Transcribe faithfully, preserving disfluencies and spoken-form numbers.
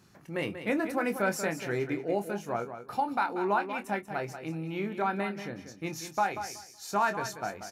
Me. In the twenty-first century, the authors wrote, combat will likely take place in new dimensions, in space, cyberspace,